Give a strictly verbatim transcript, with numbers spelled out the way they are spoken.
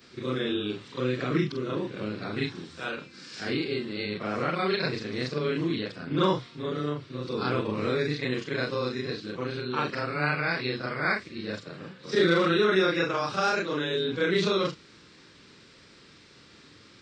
Con el, con el cabrito en la boca. Con el cabrito. Claro. Ahí, eh, para hablar bableca, dices, terminas todo en U y ya está. No, no, no, no, no todo. Ah, no, como luego decís que en euskera todo dices, le pones el tarrarra y el tarrac y ya está, ¿no? Pues sí, pero bueno, yo he venido aquí a trabajar con el permiso de los